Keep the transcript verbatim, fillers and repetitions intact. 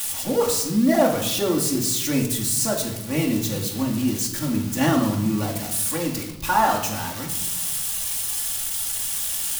Horse never shows his strength to such advantage as when he is coming down on you like a frantic pile driver.